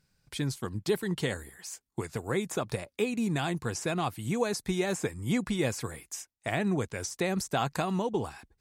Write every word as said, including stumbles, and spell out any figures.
Options from different carriers, with rates up to eighty-nine percent off U S P S and U P S rates. And with the Stamps dot com mobile app,